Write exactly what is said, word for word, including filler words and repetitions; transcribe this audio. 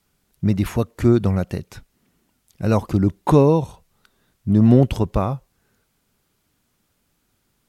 mais des fois que dans la tête. Alors que le corps ne montre pas